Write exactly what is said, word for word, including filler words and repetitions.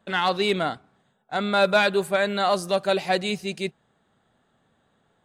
عظيما. أما بعد، فإن أصدق الحديث كتاب